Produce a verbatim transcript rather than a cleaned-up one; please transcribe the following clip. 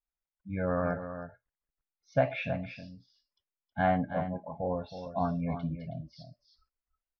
your sections, and of course on your details.